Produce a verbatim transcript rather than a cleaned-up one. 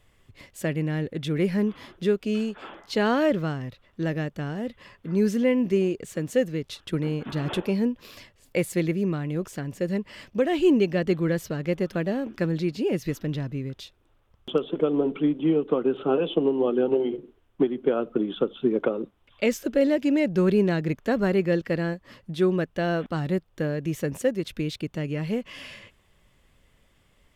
ਸਾਡੇ ਨਾਲ ਜੁੜੇ ਹਨ, ਜੋ ਕਿ ਚਾਰ ਵਾਰ ਲਗਾਤਾਰ ਨਿਊਜ਼ੀਲੈਂਡ ਦੇ ਸੰਸਦ ਵਿੱਚ ਚੁਣੇ ਜਾ ਚੁੱਕੇ ਹਨ। ਇਸ ਵੇਲੇ ਵੀ ਮਾਣਯੋਗ ਸਾਂਸਦ ਹਨ। ਬੜਾ ਹੀ ਨਿੱਘਾ ਤੇ ਗੂੜਾ ਸਵਾਗਤ ਹੈ ਤੁਹਾਡਾ Kamaljit G S B S Punjabi ਵਿੱਚ। ਸਤਿ ਸ਼੍ਰੀ ਅਕਾਲ ਮਨਪ੍ਰੀਤ ਜੀ, ਔਰ ਤੁਹਾਡੇ ਸਾਰੇ ਸੁਣਨ ਵਾਲਿਆਂ ਨੂੰ ਵੀ ਮੇਰੀ ਪਿਆਰ ਭਰੀ ਸਤਿ ਸ਼੍ਰੀ ਅਕਾਲ। ਇਸ ਤੋਂ ਪਹਿਲਾਂ ਕਿ ਮੈਂ ਦੋਹਰੀ ਨਾਗਰਿਕਤਾ ਬਾਰੇ ਗੱਲ ਕਰਾਂ, ਜੋ ਮਤਾ ਭਾਰਤ ਦੀ ਸੰਸਦ ਵਿੱਚ ਪੇਸ਼ ਕੀਤਾ ਗਿਆ ਹੈ,